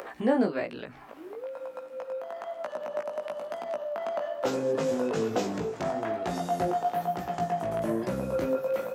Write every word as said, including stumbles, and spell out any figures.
Nos nouvelles.